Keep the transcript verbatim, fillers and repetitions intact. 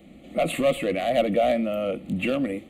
That's frustrating. I had a guy in uh, Germany